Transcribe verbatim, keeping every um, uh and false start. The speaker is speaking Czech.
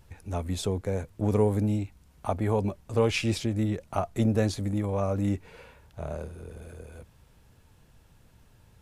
na vysoké úrovni, abychom rozšířili a intenzivovali